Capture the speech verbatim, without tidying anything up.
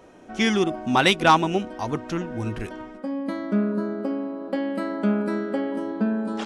கீழூர் மலை கிராமமும் அவற்றுள் ஒன்று.